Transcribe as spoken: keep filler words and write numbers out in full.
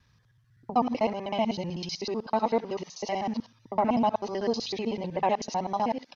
One can imagine these two covered with sand, running up a little street in bright sunlight.